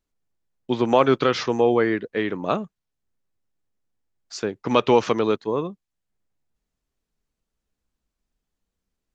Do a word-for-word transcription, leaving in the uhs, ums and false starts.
O demónio transformou a, ir- a irmã? Sim. Que matou a família toda?